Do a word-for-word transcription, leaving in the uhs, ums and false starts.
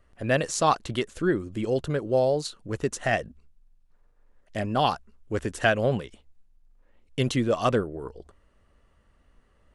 and then it sought to get through the ultimate walls with its head, and not with its head only, into the other world.